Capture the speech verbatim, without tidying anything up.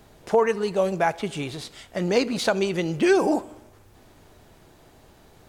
reportedly going back to Jesus, and maybe some even do,